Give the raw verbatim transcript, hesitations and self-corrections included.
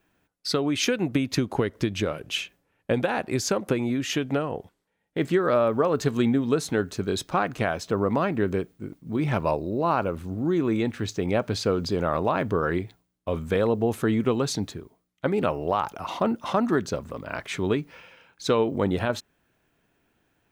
So we shouldn't be too quick to judge. And that is something you should know. If you're a relatively new listener to this podcast, a reminder that we have a lot of really interesting episodes in our library available for you to listen to. I mean a lot, hun- hundreds of them actually. So when you have